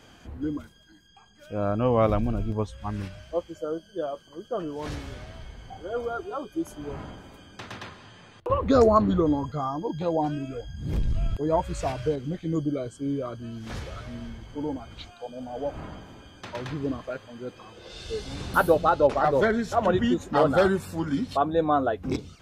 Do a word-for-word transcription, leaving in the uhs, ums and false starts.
Blame my friend. Yeah, no, well, I'm gonna give us one million. Officer, yeah, we tell me one million. Where, where, where would you see one? I don't get one million on car. I don't get one million. But your officer, I beg, make it no be like say at the at the follow my shit on my work. I'll give you a five hundred thousand. Add up, add up, add up. I'm very stupid. I'm very foolish. Family man like me.